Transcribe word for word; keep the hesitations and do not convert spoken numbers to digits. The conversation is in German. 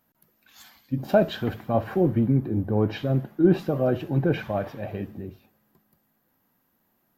Die Zeitschrift war vorwiegend in Deutschland, Österreich und der Schweiz erhältlich.